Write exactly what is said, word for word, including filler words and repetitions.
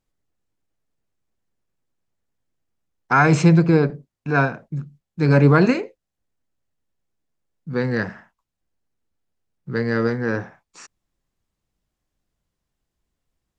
Ay, siento que la de Garibaldi. Venga, venga, venga.